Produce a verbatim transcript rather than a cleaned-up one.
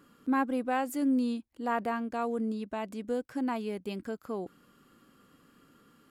माब्रैबा जोंनि लादां गावननि बादिबो खोनायो देंखोखौ।